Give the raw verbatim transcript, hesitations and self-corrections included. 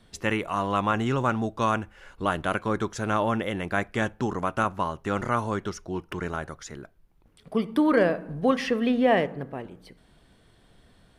Ministeri Allamanilvan mukaan lain tarkoituksena on ennen kaikkea turvata valtion rahoitus kulttuurilaitoksille. Kulttuuri больше влияет на политику.